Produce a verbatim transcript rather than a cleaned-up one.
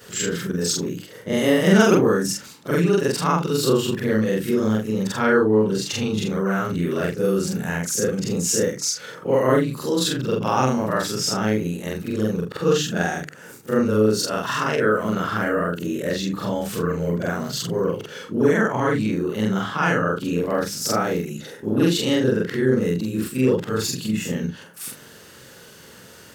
for, for this week. And in other words, are you at the top of the social pyramid feeling like the entire world is changing around you like those in Acts seventeen six? Or are you closer to the bottom of our society and feeling the pushback from those uh, higher on the hierarchy as you call for a more balanced world? Where are you in the hierarchy of our society? Which end of the pyramid do you feel persecution